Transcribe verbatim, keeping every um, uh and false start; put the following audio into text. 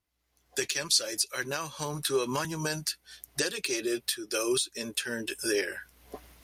The campsites are now home to a monument dedicated to those interned there.